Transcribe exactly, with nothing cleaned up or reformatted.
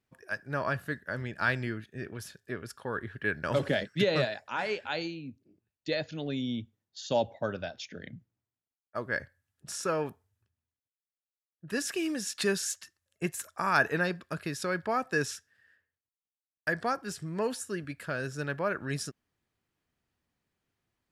I, no, I fig- I mean, I knew it was it was Corey who didn't know. Okay, yeah, yeah. I I definitely saw part of that stream. Okay, so this game is just it's odd, and I okay. So I bought this. I bought this mostly because, and I bought it recently.